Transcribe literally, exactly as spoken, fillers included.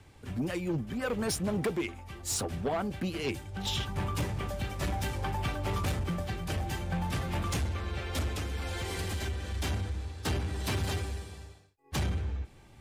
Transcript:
ngayong Biyernes ng gabi sa one P H.